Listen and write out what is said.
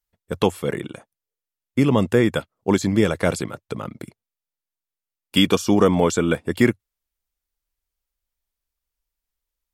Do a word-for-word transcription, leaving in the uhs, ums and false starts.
ja Tofferille. Ilman teitä olisin vielä kärsimättömämpi. Kiitos suuremmoiselle ja kirkkoille.